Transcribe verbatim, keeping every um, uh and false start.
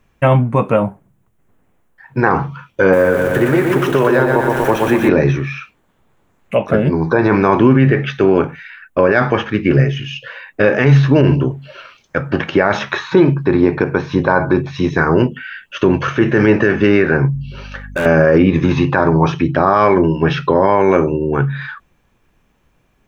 É um bom papel. Não. Uh, primeiro porque estou a olhar para, para os privilégios. Ok. Portanto, não tenho a menor dúvida que estou a olhar para os privilégios. Uh, em segundo, uh, porque acho que sim, que teria capacidade de decisão. Estou-me perfeitamente a ver uh, ir visitar um hospital, uma escola, uma,